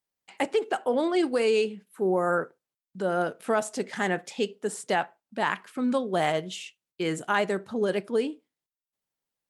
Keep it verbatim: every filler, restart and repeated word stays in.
I think the only way for the for us to kind of take the step back from the ledge is either politically,